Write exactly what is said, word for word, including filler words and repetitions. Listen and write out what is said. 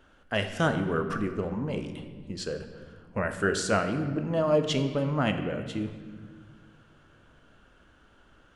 I thought you were a pretty little maid, he said, when I first saw you, but now I've changed my mind about you.